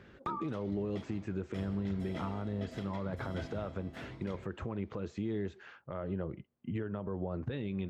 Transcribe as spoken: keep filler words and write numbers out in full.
you know, loyalty to the family and being honest and all that kind of stuff. And, you know, for twenty plus years, uh, you know, your number one thing